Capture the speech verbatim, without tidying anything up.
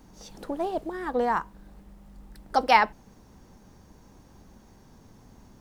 ทุเรศมากเลยอะกับแก